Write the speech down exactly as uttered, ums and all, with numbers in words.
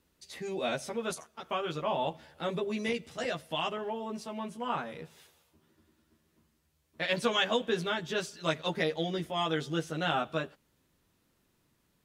to us. Some of us are not fathers at all, um, but we may play a father role in someone's life. And so my hope is not just like, okay, only fathers listen up, but